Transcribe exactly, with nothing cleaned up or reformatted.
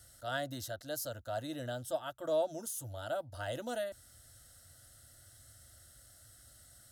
कांय देशांतल्या सरकारी रिणांचो आंकडो म्हूण सुमराभायर मरे.